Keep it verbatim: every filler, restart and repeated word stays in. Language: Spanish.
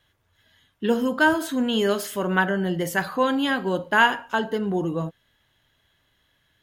Los ducados unidos formaron el de Sajonia-Gotha-Altenburgo.